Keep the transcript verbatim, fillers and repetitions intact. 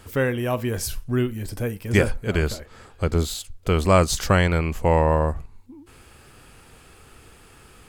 fairly obvious route you have to take, is yeah, it? Yeah, it okay. is. Like there's there's lads training for